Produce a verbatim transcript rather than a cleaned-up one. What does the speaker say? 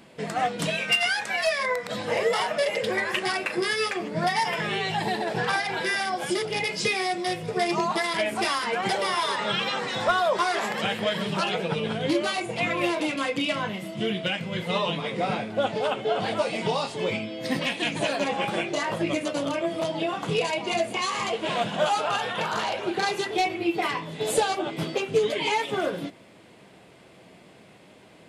I love it. Where's my crew? Ready? All right, girls, you get a chair and lift Raven Brown Sky. Come on. All right. Back away from the mic a little bit. You guys area of him, I be honest. Judy, back away from the mic. Oh my God. I thought you lost weight. That's because of the wonderful gnocchi I just had. Oh my God. You guys are getting me fat. So, if you ever